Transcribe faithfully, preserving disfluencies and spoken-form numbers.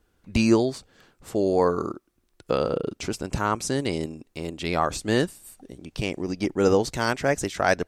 deals for uh, Tristan Thompson and, and J R. Smith, and you can't really get rid of those contracts. They tried to